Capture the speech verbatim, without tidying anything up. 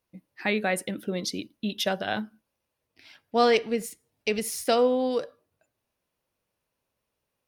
how you guys influence e- each other? Well, it was it was so